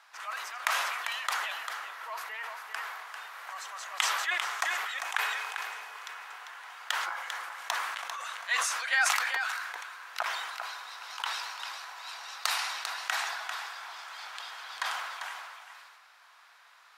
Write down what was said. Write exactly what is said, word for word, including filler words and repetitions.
Heads, look out, look out.